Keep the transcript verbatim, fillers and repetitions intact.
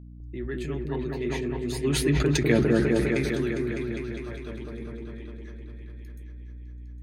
The original publication was loosely put together.